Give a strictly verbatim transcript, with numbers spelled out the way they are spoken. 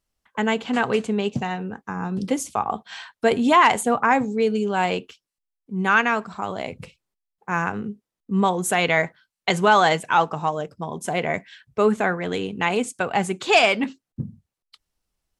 and I cannot wait to make them um, this fall. But yeah, so I really like non-alcoholic um, mulled cider as well as alcoholic mulled cider. Both are really nice. But as a kid,